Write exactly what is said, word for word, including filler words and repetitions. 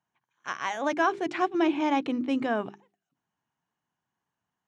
I I like, off the top of my head, I can think of